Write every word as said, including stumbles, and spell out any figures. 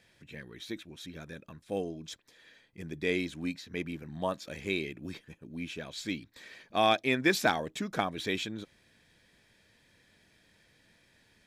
For January sixth, we'll see how that unfolds in the days, weeks, maybe even months ahead. We we shall see. Uh, in this hour, two conversations.